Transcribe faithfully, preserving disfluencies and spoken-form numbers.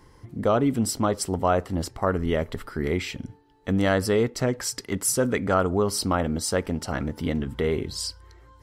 God even smites Leviathan as part of the act of creation. In the Isaiah text, it's said that God will smite him a second time at the end of days.